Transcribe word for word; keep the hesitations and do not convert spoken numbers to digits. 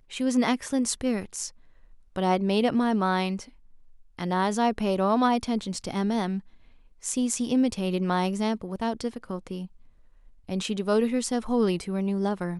She was in excellent spirits, but I had made up my mind, and as I paid all my attentions to M M, Cece imitated my example without difficulty, and she devoted herself wholly to her new lover.